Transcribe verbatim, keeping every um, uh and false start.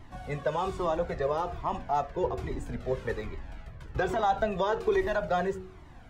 इन तमाम सवालों के जवाब हम आपको अपनी इस रिपोर्ट में देंगे। दरअसल आतंकवाद को लेकर अफगानिस्तान